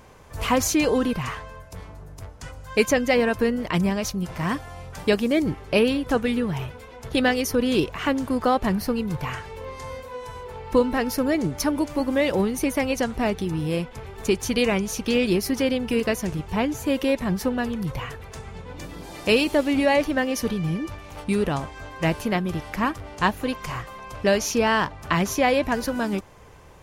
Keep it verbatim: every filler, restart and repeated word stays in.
다시 오리라. 애청자 여러분 안녕하십니까? 여기는 에이더블유알 희망의 소리 한국어 방송입니다. 본 방송은 천국 복음을 온 세상에 전파하기 위해 제칠 일 안식일 예수재림교회가 설립한 세계 방송망입니다. 에이더블유알 희망의 소리는 유럽, 라틴 아메리카, 아프리카, 러시아, 아시아의 방송망을